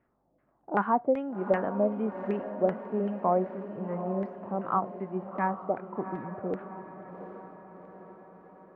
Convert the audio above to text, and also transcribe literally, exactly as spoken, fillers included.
A heartening development this week was seeing voices in the news come out to discuss what could be improved.